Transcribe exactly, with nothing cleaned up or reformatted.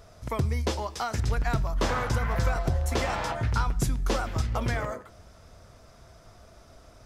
from me or us, whatever. Birds of a feather, together, I'm too clever, America.